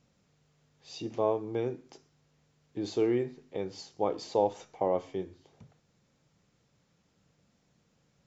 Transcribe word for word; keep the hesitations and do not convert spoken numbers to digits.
Sebamed Eucerin and White Soft Paraffin